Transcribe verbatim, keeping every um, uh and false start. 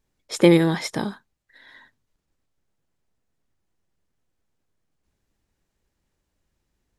してみました。